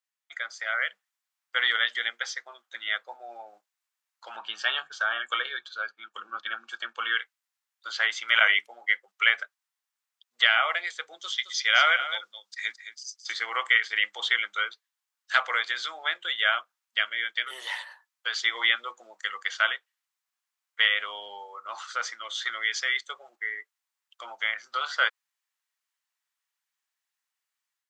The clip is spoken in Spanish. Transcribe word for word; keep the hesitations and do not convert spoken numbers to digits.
alcancé a ver, pero yo le, yo le empecé cuando tenía como, como quince años, que estaba en el colegio, y tú sabes que en el colegio uno tiene mucho tiempo libre, entonces ahí sí me la vi como que completa. Ya ahora en este punto, si quisiera ver, no, no, estoy seguro que sería imposible, entonces aproveché ese momento y ya, ya medio entiendo, entonces sigo viendo como que lo que sale, pero no, o sea, si no, si no hubiese visto como que, como que entonces, ¿sabes?